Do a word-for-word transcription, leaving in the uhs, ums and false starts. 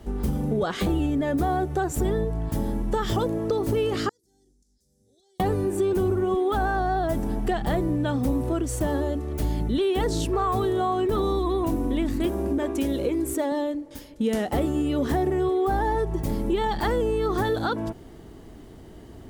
وحينما تصل تحط في حجر وينزل الرواد كأنهم فرسان ليجمعوا العلوم لخدمة الإنسان. يا أيها الرواد، يا أيها الأبطال.